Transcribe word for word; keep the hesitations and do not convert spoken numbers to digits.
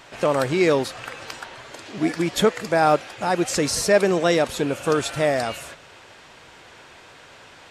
On our heels, we, we took about, I would say, seven layups in the first half.